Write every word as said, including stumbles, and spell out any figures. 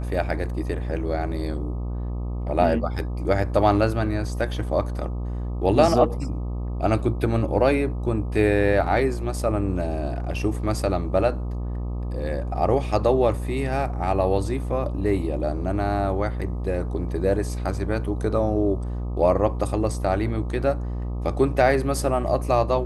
فيها حاجات كتير حلوة يعني و... فلا امم. الواحد الواحد طبعا لازم يستكشف اكتر. والله انا بالظبط. اصلا انا كنت من قريب كنت عايز مثلا اشوف مثلا بلد اروح ادور فيها على وظيفة ليا، لان انا واحد كنت دارس حاسبات وكده و... وقربت اخلص تعليمي وكده، فكنت عايز مثلا اطلع ادور